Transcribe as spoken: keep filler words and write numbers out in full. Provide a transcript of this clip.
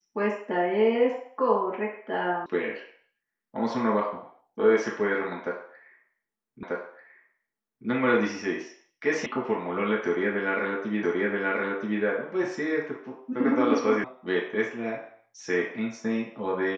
Respuesta es correcta. Super. Vamos uno abajo. Todavía se puede remontar. Remontar. Número dieciséis. ¿Qué científico formuló la teoría de la relatividad? Teoría de la relatividad. No puede ser, te pu- tocan todas las fáciles. B. Tesla, C. Einstein o D.